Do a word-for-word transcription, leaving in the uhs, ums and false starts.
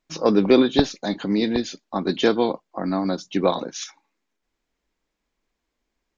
of the villages and communities on the Jebel are known as Jubalis.